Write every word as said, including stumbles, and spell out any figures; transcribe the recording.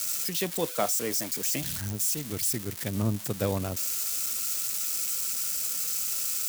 știu ce podcast, de exemplu, știi? Sigur, sigur că nu întotdeauna